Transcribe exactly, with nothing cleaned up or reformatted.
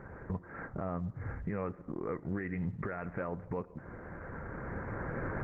Um, you know, reading Brad Feld's book.